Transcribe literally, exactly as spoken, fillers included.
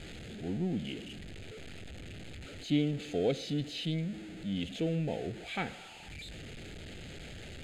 不入也。今佛西亲，以忠谋叛。